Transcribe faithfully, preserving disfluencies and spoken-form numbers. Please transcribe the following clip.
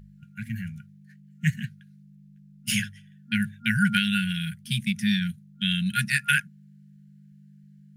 I can handle it. Yeah, I, I heard about uh, Keithy too. Um, I, I